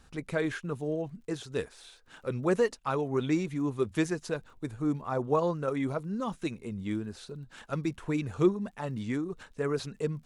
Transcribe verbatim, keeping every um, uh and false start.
application of all is this, and with it I will relieve you of a visitor with whom I well know you have nothing in unison, and between whom and you there is an impossibility.